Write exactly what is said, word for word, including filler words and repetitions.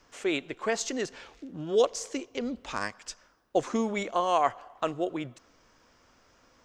faith. The question is, what's the impact of who we are and what we do?